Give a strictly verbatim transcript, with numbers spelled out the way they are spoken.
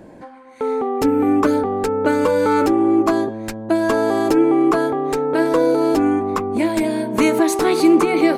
Ja, ja, wir versprechen dir hier